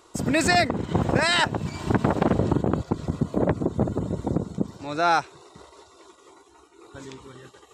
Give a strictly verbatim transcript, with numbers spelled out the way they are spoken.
Finishing মজা।